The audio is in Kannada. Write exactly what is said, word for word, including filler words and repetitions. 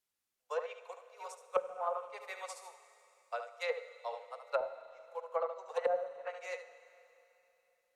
ಬರೀ ಕೊಟ್ಟಿ ವಸ್ತುಗಳನ್ನು ಮಾರೋಕೆ ಫೇಮಸ್ಸು. ಅದಕ್ಕೆ ಅವನ ಹತ್ರ ಕೊಟ್ಕೊಳ್ಳೋಕ್ಕೂ ಭಯ ಆಗುತ್ತೆ ನಂಗೆ.